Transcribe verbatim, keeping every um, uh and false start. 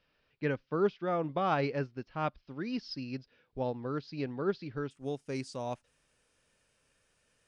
get a first-round bye as the top three seeds, while Mercy and Mercyhurst will face off